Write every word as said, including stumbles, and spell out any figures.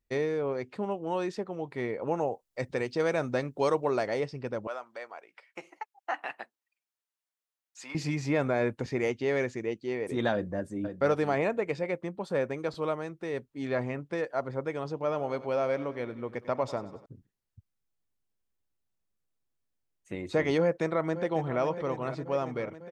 Eh, es que uno, uno dice como que, bueno, estaría chévere andar en cuero por la calle sin que te puedan ver, marica. Sí, sí, sí, anda, este, sería chévere, sería chévere. Sí, la verdad, sí. Pero te imagínate que sea que el tiempo se detenga solamente y la gente, a pesar de que no se pueda mover, pueda ver lo que, lo que está pasando. Sí, O sea, que sí. ellos estén realmente congelados, pero que aún así puedan ver.